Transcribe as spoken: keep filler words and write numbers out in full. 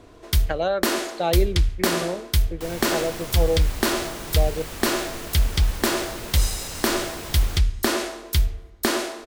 খেলার স্টাইল ভিন্ন, সেখানে খেলার যে ধরন বা যে